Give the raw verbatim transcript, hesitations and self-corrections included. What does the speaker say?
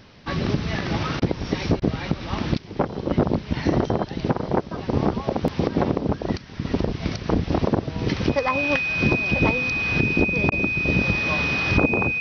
Thật đây không?